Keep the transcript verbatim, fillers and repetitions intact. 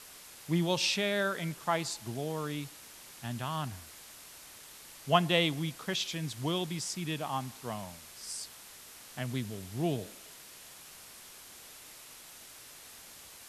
We will share in Christ's glory and honor. One day, we Christians will be seated on thrones, and we will rule.